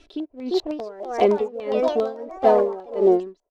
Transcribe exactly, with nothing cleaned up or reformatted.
Keith reached forward and began slowly spelling out the names.